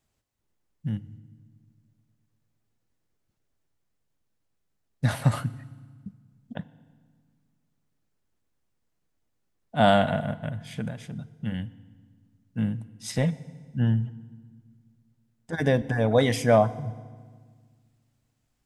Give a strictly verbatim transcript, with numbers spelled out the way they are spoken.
嗯，呃呃呃，呃是的，是的，嗯嗯，行，嗯，对对对，我也是哦。